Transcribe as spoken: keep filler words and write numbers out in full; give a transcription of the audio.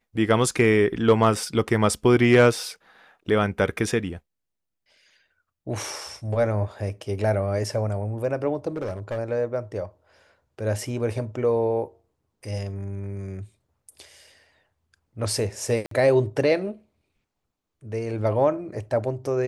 Digamos que lo más, lo que más podrías levantar, ¿qué sería? Uf, bueno, es que claro, esa es una muy buena pregunta en verdad, nunca me la he planteado. Pero así, por ejemplo, em, no sé, se cae un tren del vagón, está a punto de